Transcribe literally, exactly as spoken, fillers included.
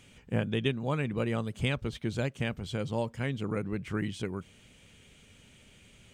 And they didn't want anybody on the campus because that campus has all kinds of redwood trees that were